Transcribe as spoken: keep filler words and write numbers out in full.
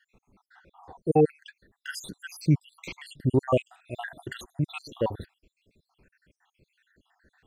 Und das ist nicht nur ein Betrug,